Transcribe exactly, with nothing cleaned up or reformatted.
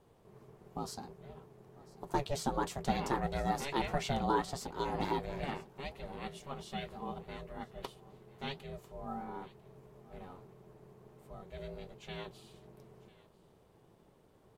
Wilson. Well, thank you so much for taking time to do this. I appreciate it a lot. It's just an honor to have you here. Thank you. I just want to say to all the band directors, thank you for, uh, you know, for giving me the chance